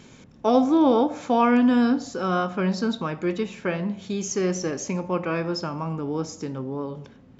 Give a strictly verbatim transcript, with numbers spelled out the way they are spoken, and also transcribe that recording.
although foreigners uh for instance my British friend he says that Singapore drivers are among the worst in the world